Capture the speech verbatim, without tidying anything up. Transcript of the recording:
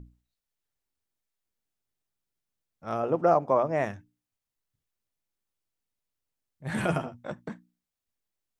Ờ, lúc đó ông còn ở Nga à?